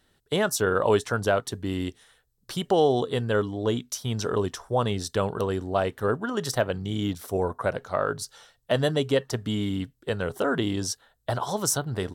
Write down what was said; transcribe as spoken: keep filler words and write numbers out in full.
answer always turns out to be people in their late teens, early twenties don't really like or really just have a need for credit cards. And then they get to be in their thirties and all of a sudden they